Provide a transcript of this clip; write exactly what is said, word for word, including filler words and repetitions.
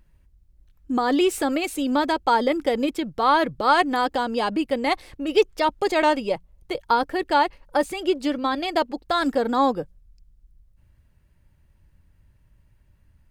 माली समें सीमा दा पालन करने च बार बार नाकामयाबी कन्नै मिगी चप चढ़ा दी ऐ, ते आखरकार असें गी जुर्मानें दा भुगतान करना होग।